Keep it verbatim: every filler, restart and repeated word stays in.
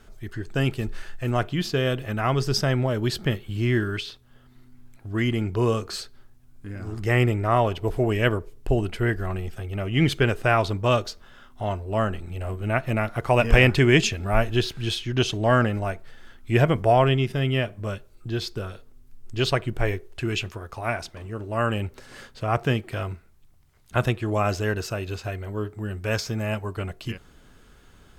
if you're thinking, and like you said, and I was the same way, we spent years reading books, yeah. gaining knowledge before we ever pull the trigger on anything. You know, you can spend a thousand bucks on learning, you know, and I, and I, I call that yeah. paying tuition, right? Just, just, you're just learning. Like, you haven't bought anything yet, but just, uh, just like you pay a tuition for a class, man, you're learning. So I think, um, I think you're wise there to say, just, hey, man, we're, we're investing in that. We're going to keep, yeah.